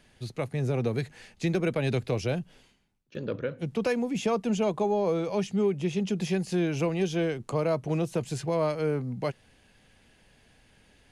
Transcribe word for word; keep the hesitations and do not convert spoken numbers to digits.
do spraw międzynarodowych. Dzień dobry, panie doktorze. Dzień dobry. Tutaj mówi się o tym, że około osiem do dziesięciu tysięcy żołnierzy Korea Północna przysłała